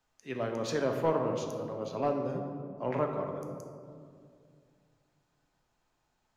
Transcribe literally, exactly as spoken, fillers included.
I la glacera Forbes de Nova Zelanda el recorda.